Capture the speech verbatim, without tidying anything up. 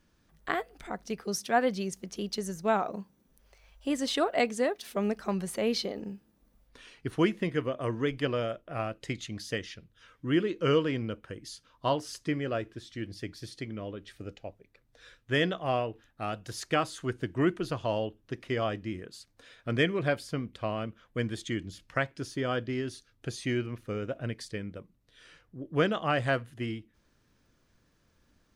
and practical strategies for teachers as well. Here's a short excerpt from the conversation. If we think of a, a regular uh, teaching session, really early in the piece, I'll stimulate the students' existing knowledge for the topic. Then I'll uh, discuss with the group as a whole the key ideas. And then we'll have some time when the students practice the ideas, pursue them further and extend them. When I have the